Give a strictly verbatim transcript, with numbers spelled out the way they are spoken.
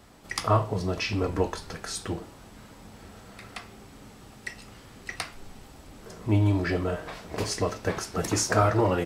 A označíme blok textu. Nyní můžeme poslat text na tiskárnu, ale